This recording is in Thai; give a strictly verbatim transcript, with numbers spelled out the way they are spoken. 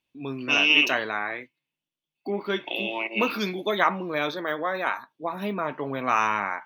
มึงน่ะที่ใจร้ายกูเคยกูเมื่อคืนกูก็ย้ำมึงแล้วใช่ไหมว่าอย่าว่าให้มาตรงเวลา